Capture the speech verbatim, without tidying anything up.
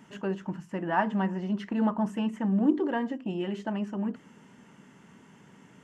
as coisas com facilidade, mas a gente cria uma consciência muito grande aqui, e eles também são muito